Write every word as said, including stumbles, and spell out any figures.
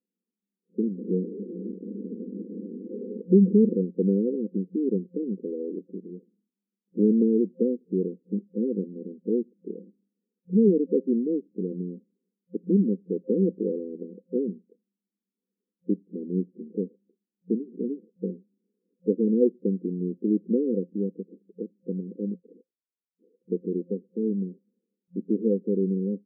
Sen kerran tämä avasin suuren kansalaulukirjan. Ja emme ollut taas vieressä Aadanmeren toistoa. Minä rupesin muistelemaan, että millaista taipaleavaa on. Sitten mä muistin kohta. Ja nyt mä listan. Ja sen aistankin niin tulit määrätietoisesti ottamaan omalle. Se tuli taas soimaan. Ja pyhäkärinen